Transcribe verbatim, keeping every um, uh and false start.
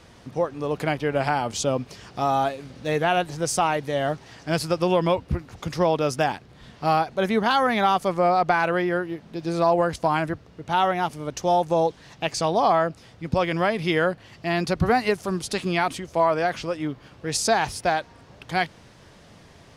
Important little connector to have. So uh, they that to the side there, and that's what the, the little remote control does that. Uh, but if you're powering it off of a, a battery, you're, you're, this all works fine. If you're powering off of a twelve volt X L R, you can plug in right here, and to prevent it from sticking out too far, they actually let you recess that connect